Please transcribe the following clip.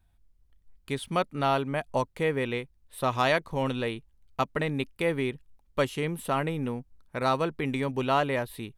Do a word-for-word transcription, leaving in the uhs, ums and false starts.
ਕਿਸਮਤ ਨਾਲ ਮੈਂ ਔਖੇ ਵੇਲੇ ਸਹਾਇਕ ਹੋਣ ਲਈ ਆਪਣੇ ਨਿੱਕੇ ਵੀਰ ਭਸ਼ਿਮ ਸਾਹਣੀ ਨੂੰ ਰਾਵਲਪਿੰਡੀਓਂ ਬੁਲਾ ਲਿਆ ਸੀ.